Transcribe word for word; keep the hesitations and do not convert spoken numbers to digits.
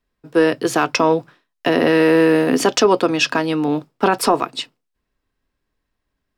by zaczął, yy, zaczęło to mieszkanie mu pracować.